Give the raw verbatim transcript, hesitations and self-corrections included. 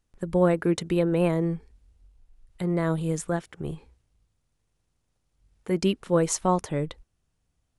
The boy grew to be a man, and now he has left me. The deep voice faltered.